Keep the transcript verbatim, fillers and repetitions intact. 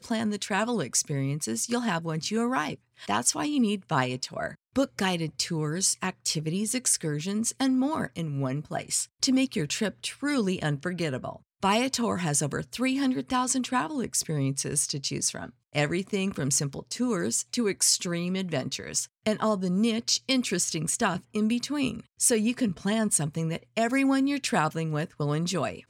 plan the travel experiences you'll have once you arrive. That's why you need Viator. Book guided tours, activities, excursions, and more in one place to make your trip truly unforgettable. Viator has over three hundred thousand travel experiences to choose from. Everything from simple tours to extreme adventures and all the niche, interesting stuff in between. So you can plan something that everyone you're traveling with will enjoy.